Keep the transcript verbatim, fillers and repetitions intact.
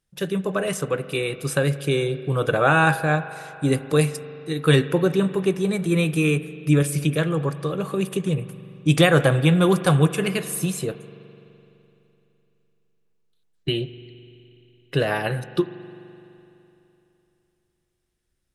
Mucho tiempo para eso, porque tú sabes que uno trabaja y después, eh, con el poco tiempo que tiene, tiene que diversificarlo por todos los hobbies que tiene. Y claro, también me gusta mucho el ejercicio. Sí, claro. Tú,